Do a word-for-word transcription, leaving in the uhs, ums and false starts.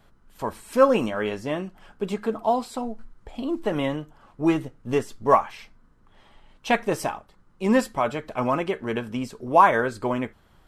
for filling areas in, but you can also paint them in with this brush. Check this out. In this project, I want to get rid of these wires going